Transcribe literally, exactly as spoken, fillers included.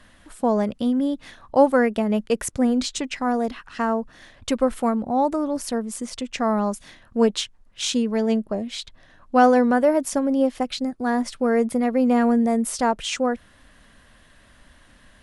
And Amy over again explained to Charlotte how to perform all the little services to Charles, which she relinquished. While her mother had so many affectionate last words and every now and then stopped short